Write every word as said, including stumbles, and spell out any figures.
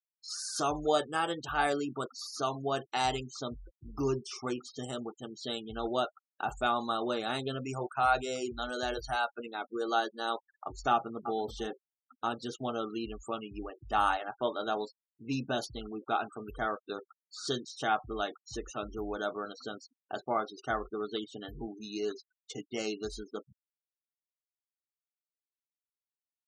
somewhat, not entirely, but somewhat adding some good traits to him with him saying, you know what, I found my way. I ain't gonna be Hokage. None of that is happening. I've realized now I'm stopping the bullshit. I just want to lead in front of you and die. And I felt that that was the best thing we've gotten from the character since chapter like six hundred or whatever, in a sense, as far as his characterization and who he is today. This is the